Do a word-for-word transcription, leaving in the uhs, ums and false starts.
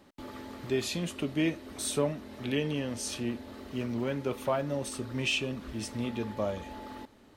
There seems to be some leniency in when the final submission is needed by